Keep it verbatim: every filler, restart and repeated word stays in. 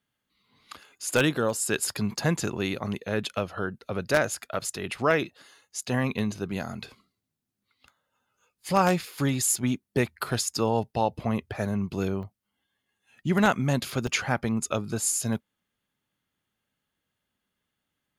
Study girl sits contentedly on the edge of her of a desk upstage right, staring into the beyond. Fly free, sweet big crystal, ballpoint pen and blue. You were not meant for the trappings of this cynical